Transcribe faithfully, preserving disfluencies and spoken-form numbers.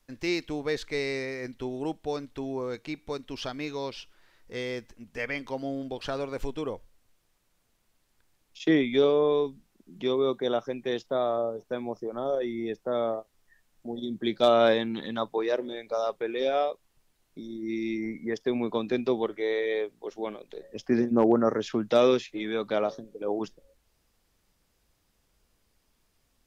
en ti, tú ves que en tu grupo, en tu equipo, en tus amigos, eh, te ven como un boxeador de futuro. Sí, yo, yo veo que la gente está, está emocionada y está muy implicada en, en apoyarme en cada pelea y, y estoy muy contento porque, pues bueno, te, estoy teniendo buenos resultados y veo que a la gente le gusta.